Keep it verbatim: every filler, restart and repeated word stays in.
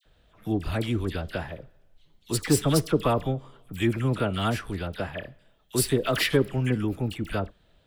वो भागी हो जाता है, उसके समस्त पापों विघ्नों का नाश हो जाता है, उसे अक्षय पुण्य लोकों की प्राप्ति